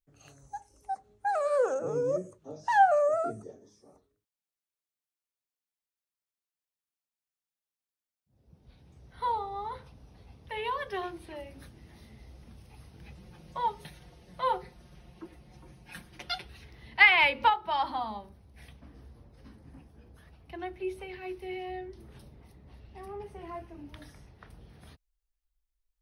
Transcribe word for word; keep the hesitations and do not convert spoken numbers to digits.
Aww, they are dancing. Oh, oh. Hey, Papa! Can I please say hi to him? I want to say hi to Moose.